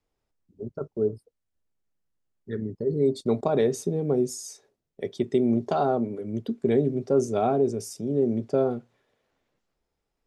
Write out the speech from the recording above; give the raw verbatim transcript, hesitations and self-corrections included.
Muita coisa. É muita gente. Não parece, né? Mas é que tem muita, é muito grande, muitas áreas, assim, né? Muita.